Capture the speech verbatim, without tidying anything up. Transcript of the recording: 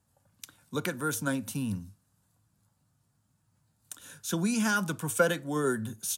Look at verse nineteen. So we have the prophetic word